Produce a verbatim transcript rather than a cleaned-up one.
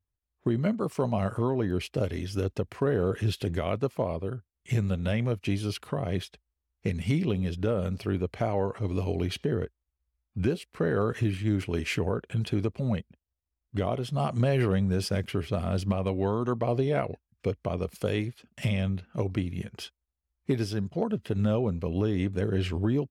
Remember from our earlier studies that the prayer is to God the Father in the name of Jesus Christ, and healing is done through the power of the Holy Spirit. This prayer is usually short and to the point. God is not measuring this exercise by the word or by the hour, but by the faith and obedience. It is important to know and believe there is real